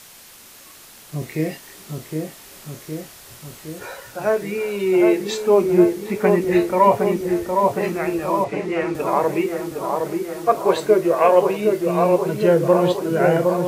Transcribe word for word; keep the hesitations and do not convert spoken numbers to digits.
اوكي اوكي اوكي اوكي فهذه استوديو تقني كروفن كروفن عند العربي عند العربي اقوى استوديو عربي في مجال برمجة الالعاب.